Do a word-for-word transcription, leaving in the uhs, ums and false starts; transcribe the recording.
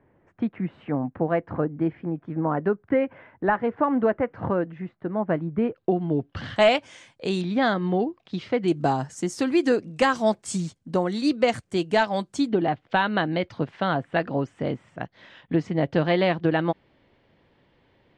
Constitution. Pour être définitivement adoptée, la réforme doit être justement validée au mot près. Et il y a un mot qui fait débat, c'est celui de garantie, dans liberté garantie de la femme à mettre fin à sa grossesse. Le sénateur L R de la